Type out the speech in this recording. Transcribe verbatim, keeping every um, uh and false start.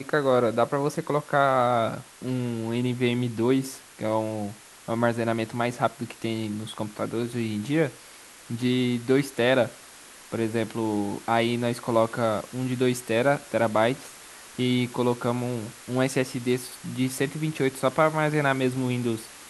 Fica agora, dá pra você colocar um N V M e dois, que é um armazenamento mais rápido que tem nos computadores hoje em dia, de dois tera, por exemplo. Aí nós coloca um de dois tera, terabytes, e colocamos um, um S S D de cento e vinte e oito só para armazenar mesmo o Windows